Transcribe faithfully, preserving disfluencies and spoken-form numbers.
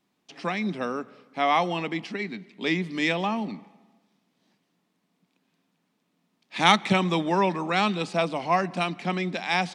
trained her how I want to be treated. Leave me alone. How come the world around us has a hard time coming to ask